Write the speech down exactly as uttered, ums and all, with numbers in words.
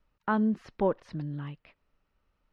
unsportsmanlike.